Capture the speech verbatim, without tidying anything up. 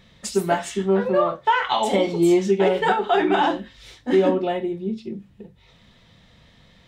the basketball from like that old. ten years ago. I know, I'm a... the old lady of YouTube. Yeah.